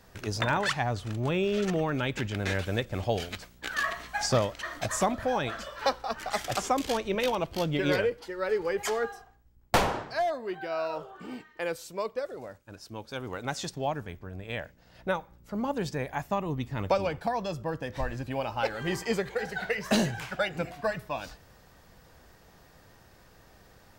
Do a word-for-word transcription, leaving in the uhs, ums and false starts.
is now it has way more nitrogen in there than it can hold. So at some point, at some point, you may want to plug your Get ear. Ready? Get ready. Wait for it. There we go. And it's smoked everywhere. And it smokes everywhere. And that's just water vapor in the air. Now, for Mother's Day, I thought it would be kind of By cool. the way, Carl does birthday parties if you want to hire him. He's, he's, a, he's, a, he's, a, he's a great, great, great fun.